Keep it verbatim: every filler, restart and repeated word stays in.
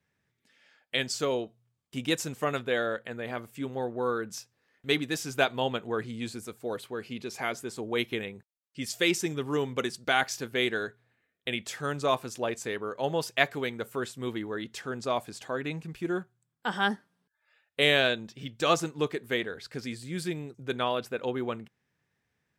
And so he gets in front of there and they have a few more words. Maybe this is that moment where he uses the Force, where he just has this awakening. He's facing the room, but his back's to Vader, and he turns off his lightsaber, almost echoing the first movie where he turns off his targeting computer. Uh-huh. And he doesn't look at Vader's because he's using the knowledge that Obi-Wan